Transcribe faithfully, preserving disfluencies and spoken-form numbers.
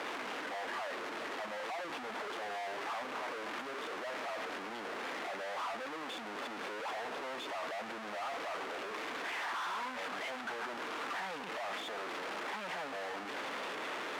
はい、あのある日のその観光でをやった時にあのハメムシについて放送した番組があったんです。ああ、そうですか。はい。あ、そうです。はいはい。